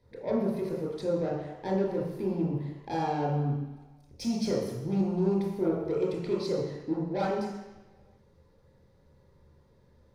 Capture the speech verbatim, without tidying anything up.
On the fifth of October, under the theme um, teachers, we need for the education, we want